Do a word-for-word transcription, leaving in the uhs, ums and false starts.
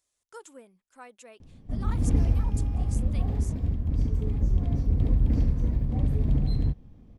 Goodwin, cried Drake, the life's going out of these things.